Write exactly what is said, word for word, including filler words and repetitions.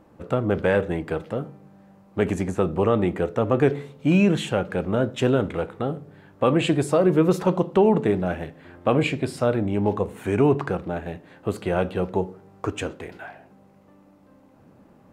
मैं बैर नहीं करता, मैं किसी के साथ बुरा नहीं करता, मगर ईर्ष्या करना, जलन रखना, परमेश्वर की सारी व्यवस्था को तोड़ देना है, परमेश्वर के सारे नियमों का विरोध करना है, उसकी आज्ञा को कुचल देना है।